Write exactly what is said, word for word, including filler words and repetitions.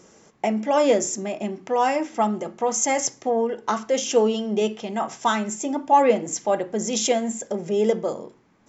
Employers may employ from the process pool after showing they cannot find Singaporeans for the positions available.